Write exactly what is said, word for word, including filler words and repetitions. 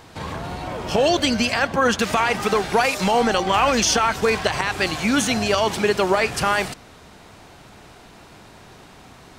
Holding the Emperor's Divide for the right moment, allowing Shockwave to happen, using the ultimate at the right time.